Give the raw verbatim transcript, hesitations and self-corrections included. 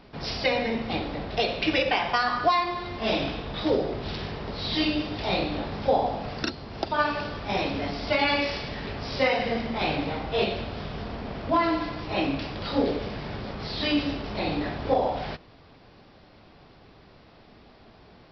seven and eight. 譬如一百八 ，one and two, three and four, five and six, seven and eight, one and two, three and four.